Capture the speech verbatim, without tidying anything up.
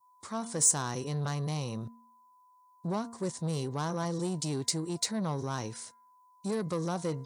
Prophesy in my name. Walk with me while I lead you to eternal life. Your beloved